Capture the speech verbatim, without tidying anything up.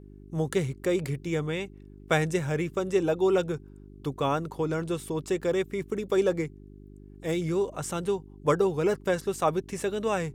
मूंखे हिक ई घिटीअ में पंहिंजे हरीफ़नि जे लॻोलॻि दुकान खोलण जो सोचे करे फ़िफ़िड़ी पई लॻे ऐं इहो असां जो वॾो ग़लतु फ़ैसिलो साबितु थी सघंदो आहे।